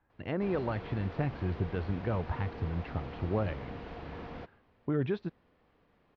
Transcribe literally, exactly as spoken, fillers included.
any election in Texas that doesn't go Paxton and Trump's way. We were just